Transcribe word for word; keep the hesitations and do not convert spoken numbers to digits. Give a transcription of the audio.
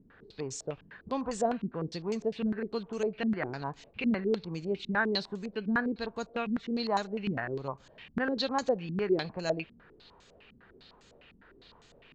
spesso, con pesanti conseguenze sull'agricoltura italiana, che negli ultimi dieci anni ha subito danni per quattordici miliardi di euro. Nella giornata di ieri anche la